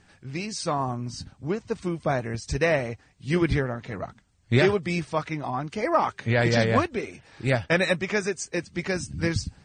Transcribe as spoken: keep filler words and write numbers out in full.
these songs with the Foo Fighters today, you would hear it on K-Rock. Yeah. It would be fucking on K-Rock. Yeah, it yeah, just yeah. would be. Yeah. And and because it's it's because there's